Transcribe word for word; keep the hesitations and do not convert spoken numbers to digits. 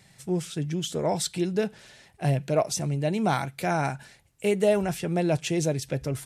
forse giusto Roskilde, eh, però siamo in Danimarca, ed è una fiammella accesa rispetto al